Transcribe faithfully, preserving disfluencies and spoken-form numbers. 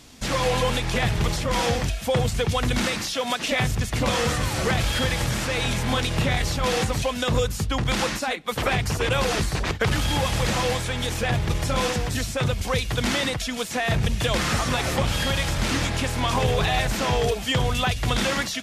On the cat patrol, foes that want to make sure my cask is closed. Rap critics says money cash holes. I'm from the hood, stupid. What type of facts are those? If you grew up with holes in your zap of toes, you celebrate the minute you was having dope. I'm like, fuck critics, you can kiss my whole asshole. If you don't like my lyrics, you